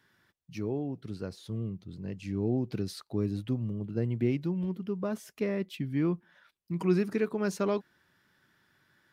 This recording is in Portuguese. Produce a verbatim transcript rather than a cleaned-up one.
de outros assuntos, né, de outras coisas do mundo da N B A e do mundo do basquete, viu. Inclusive queria começar logo